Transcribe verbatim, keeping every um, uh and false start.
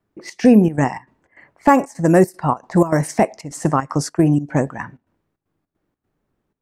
extremely rare, thanks for the most part to our effective cervical screening programme.